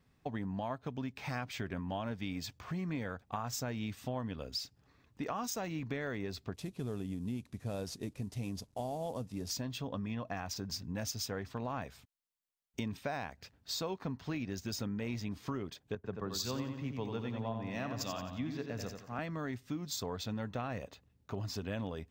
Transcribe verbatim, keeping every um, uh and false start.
remarkably captured in Monavie's premier acai formulas. The acai berry is particularly unique because it contains all of the essential amino acids necessary for life. In fact, so complete is this amazing fruit that the Brazilian people living along the Amazon use it as a primary food source in their diet. Coincidentally,